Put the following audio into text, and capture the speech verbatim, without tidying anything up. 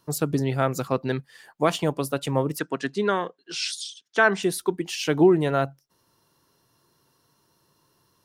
sobie z Michałem Zachodnym właśnie o postaci Mauricio Pochettino. Chciałem się skupić szczególnie na